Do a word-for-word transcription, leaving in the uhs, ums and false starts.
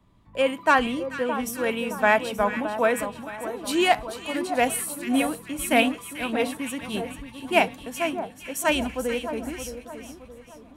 Ele tá ali, pelo visto ele vai ativar alguma coisa. Um dia, quando eu tiver mil e cem, eu mexo com isso aqui. O que é? Eu saí. Eu saí, não poderia ter feito isso?